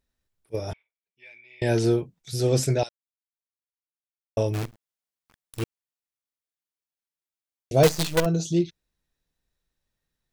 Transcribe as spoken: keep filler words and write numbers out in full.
Boah. Ja, ne, also so was in der ähm, ich weiß nicht, woran das liegt.